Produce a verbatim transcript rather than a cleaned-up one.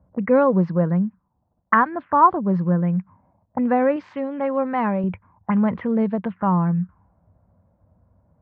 The girl was willing, and the father was willing, and very soon they were married and went to live at the farm.